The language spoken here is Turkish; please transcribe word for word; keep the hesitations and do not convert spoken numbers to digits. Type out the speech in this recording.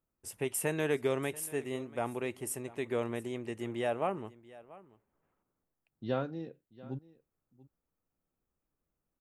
Peki senin öyle görmek istediğin, ben burayı kesinlikle görmeliyim dediğin bir yer var mı? Yani bu